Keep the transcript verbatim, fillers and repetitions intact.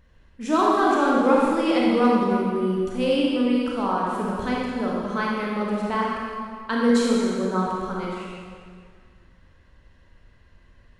Jean Valjean gruffly and grumblingly paid Marie Claude for the pint pill behind their mother's back, and the children were not punished.